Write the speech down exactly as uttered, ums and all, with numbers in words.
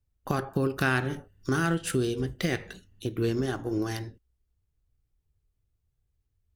Kot pol kare maro cwer matek i dwe me abungwen.